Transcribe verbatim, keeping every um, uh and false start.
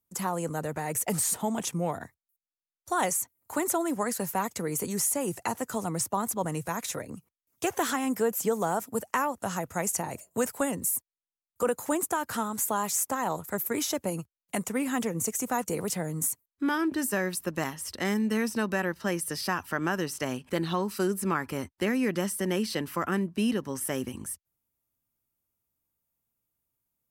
Italian leather bags, and so much more. Plus, Quince only works with factories that use safe, ethical, and responsible manufacturing. Get the high-end goods you'll love without the high price tag with Quince. Go to quince.com slash style for free shipping and three sixty-five day returns. Mom deserves the best, and there's no better place to shop for Mother's Day than Whole Foods Market. They're your destination for unbeatable savings.